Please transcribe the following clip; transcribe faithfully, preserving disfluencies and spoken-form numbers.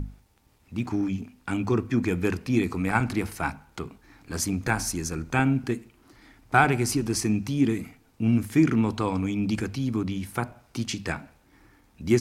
di cui, ancor più che avvertire come altri ha fatto la sintassi esaltante, pare che sia da sentire un fermo tono indicativo di fatticità,